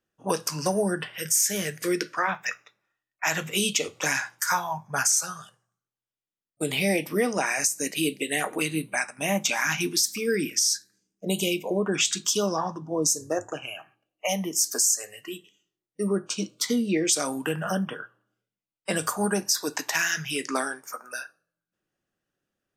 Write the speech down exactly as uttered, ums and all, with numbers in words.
what the Lord had said through the prophet. Out of Egypt I called my son. When Herod realized that he had been outwitted by the Magi, he was furious, and he gave orders to kill all the boys in Bethlehem and its vicinity who were t- two years old and under, in accordance with the time he had learned from the